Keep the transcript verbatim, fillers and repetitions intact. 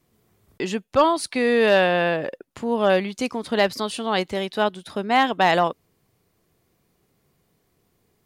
Je pense que euh, pour euh, lutter contre l'abstention dans les territoires d'outre-mer, bah alors